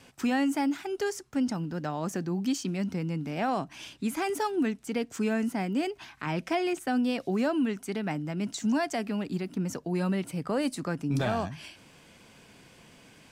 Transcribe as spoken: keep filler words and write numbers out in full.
구연산 한두 스푼 정도 넣어서 녹이시면 되는데요. 이 산성 물질의 구연산은 알칼리성의 오염 물질을 만나면 중화작용을 일으키면서 오염을 제거해 주거든요. 네.